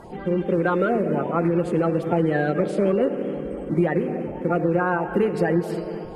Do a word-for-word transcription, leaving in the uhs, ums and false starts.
Un programa de Ràdio Nacional d'Espanya a Barcelona, diari, que va durar tretze anys.